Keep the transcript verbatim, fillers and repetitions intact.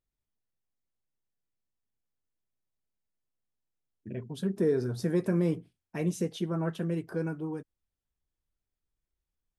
É, com certeza. Você vê também a iniciativa norte-americana do